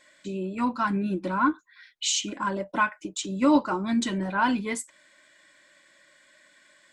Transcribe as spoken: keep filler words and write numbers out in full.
și yoga nidra și ale practicii yoga în general este